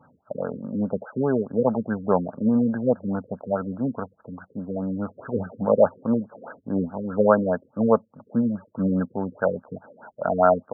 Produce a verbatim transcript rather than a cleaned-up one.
не такое, я работаю из дома. Мне не обязательно это каждый день, просто потому что я не успеваю морахнуть и завонять. Ну вот физически не получается. А